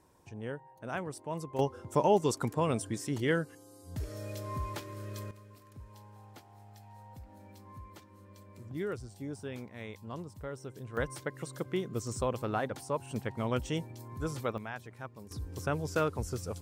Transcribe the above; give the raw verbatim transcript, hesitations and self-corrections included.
engineer, and I'm responsible for all those components we see here. Liras is using a non-dispersive infrared spectroscopy. This is sort of a light absorption technology. This is where the magic happens. The sample cell consists of